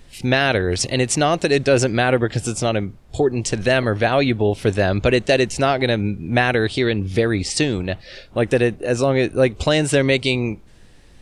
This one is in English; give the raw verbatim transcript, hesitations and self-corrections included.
matters. And it's not that it doesn't matter because it's not important to them or valuable for them, but it, that it's not going to matter here and very soon. Like that it, as long as like plans they're making